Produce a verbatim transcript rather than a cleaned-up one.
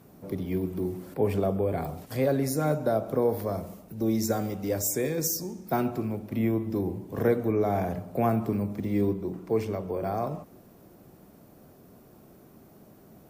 período pós-laboral. Realizada a prova do exame de acesso, tanto no período regular quanto no período pós-laboral,